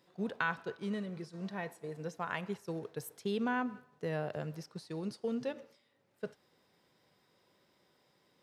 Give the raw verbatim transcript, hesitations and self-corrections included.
GutachterInnen im Gesundheitswesen. Das war eigentlich so das Thema der ähm, Diskussionsrunde.